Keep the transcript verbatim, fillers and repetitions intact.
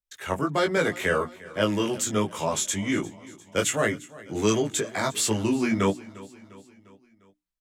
It's covered by Medicare and little to no cost to you. That's right, little to absolutely no